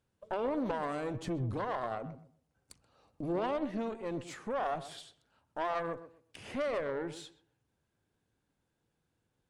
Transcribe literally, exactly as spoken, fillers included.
own mind to God, one who entrusts our cares